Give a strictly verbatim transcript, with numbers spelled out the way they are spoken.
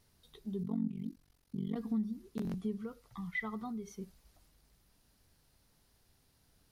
De Bangui, il l'agrandit et y développe un jardin d'essai.